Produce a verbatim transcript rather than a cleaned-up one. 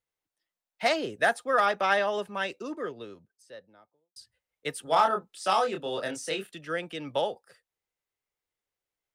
Hey, that's where I buy all of my Uber lube, said Knuckles. It's water-soluble and safe to drink in bulk.